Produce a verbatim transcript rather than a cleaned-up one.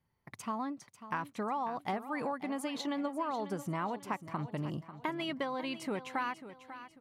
Talent? After all, every organization in the world is now a tech company, and the ability to attract